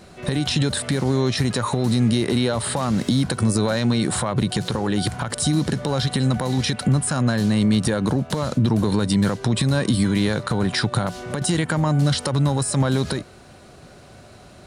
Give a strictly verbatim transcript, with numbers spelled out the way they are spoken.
Речь идет в первую очередь о холдинге Риафан и так называемой фабрике троллей. Активы предположительно получит национальная медиагруппа друга Владимира Путина Юрия Ковальчука. Потеря командно-штабного самолета